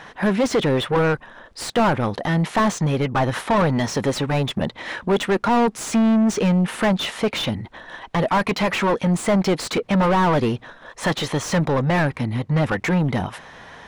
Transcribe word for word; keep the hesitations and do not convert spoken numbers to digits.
Her visitors were startled and fascinated by the foreignness of this arrangement, which recalled scenes in French fiction, and architectural incentives to immorality such as the simple American had never dreamed of.